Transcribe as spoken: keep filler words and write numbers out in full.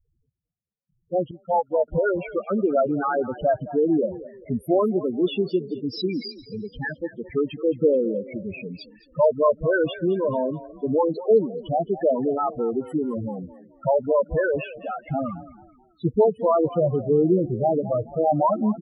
Thank you, Caldwell Parish, for underwriting Iowa Catholic Radio. Conform to the wishes of the deceased in the Catholic liturgical burial traditions. Caldwell Parish Funeral Home, Des Moines' only Catholic-owned and operated funeral home. Caldwell Parish dot com. Support for Iowa Catholic Radio is provided by Paul Martin